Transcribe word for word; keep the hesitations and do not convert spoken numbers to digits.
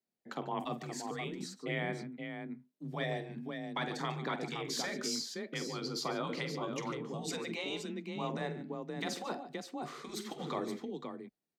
come off of these screens, and and when when by the time we got to game six, it was just like, okay, well, Jordan Poole's in the game. Well then, well then, guess what? Guess what? Who's pool guarding? Pool guarding?